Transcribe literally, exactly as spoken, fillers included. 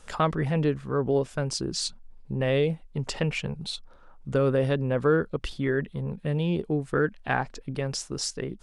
comprehended verbal offenses, nay, intentions, though they had never appeared in any overt act against the state.